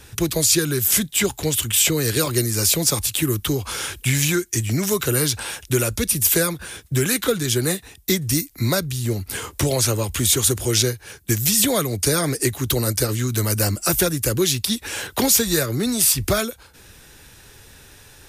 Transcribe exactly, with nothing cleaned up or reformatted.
Potentielle future construction et réorganisation s'articule autour du vieux et du nouveau collège, de la petite ferme, de l'école des Genêts et des Mabillons. Pour en savoir plus sur ce projet de vision à long terme, écoutons l'interview de Madame Aferdita Bojiki, conseillère municipale